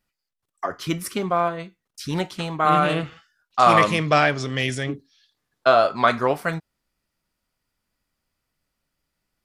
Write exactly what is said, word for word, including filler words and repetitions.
our kids came by. Tina came by. Mm-hmm. Tina um, came by. It was amazing. Uh, my girlfriend